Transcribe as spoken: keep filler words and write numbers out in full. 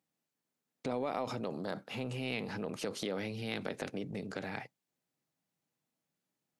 เราว่าเอาขนมแบบแห้งๆขนมเคี้ยวๆแห้งๆไปสักนิดหนึ่งก็ได้